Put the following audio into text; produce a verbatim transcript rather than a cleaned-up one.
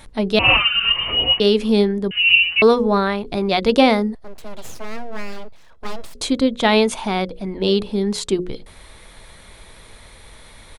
again gave him the bowl of wine, and yet again until the strong wine went to the giant's head and made him stupid.